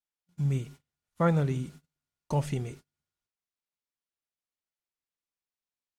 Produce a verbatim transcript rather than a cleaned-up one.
may finally confirm it.